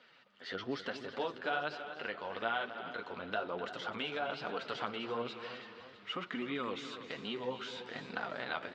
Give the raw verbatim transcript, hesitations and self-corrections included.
Si os gusta este podcast, recordad, recomendadlo a vuestras amigas, a vuestros amigos. Suscribíos en iVoox, en, en Apple